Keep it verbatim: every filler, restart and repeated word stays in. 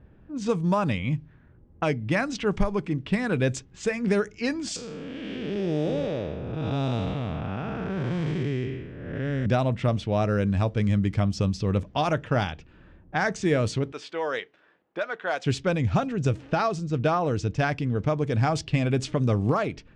of money against Republican candidates, saying they're ins. Donald Trump's water and helping him become some sort of autocrat. Axios with the story. Democrats are spending hundreds of thousands of dollars attacking Republican House candidates from the right